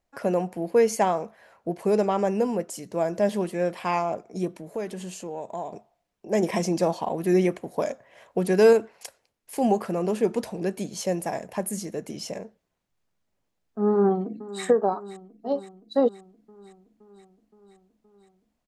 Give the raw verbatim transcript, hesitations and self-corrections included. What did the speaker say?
可能不会像我朋友的妈妈那么极端，但是我觉得她也不会就是说哦，那你开心就好，我觉得也不会。我觉得父母可能都是有不同的底线在，他自己的底线。嗯，是的，哎，所以